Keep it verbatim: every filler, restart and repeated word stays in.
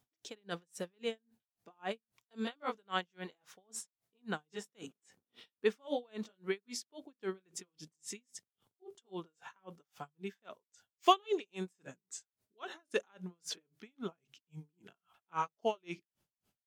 killing of a civilian by a member of the Nigerian Air Force in Niger State. Before we went on break, we spoke with a relative of the deceased who told us how the family felt. Following the incident, what has the atmosphere been like in Minna? Our colleague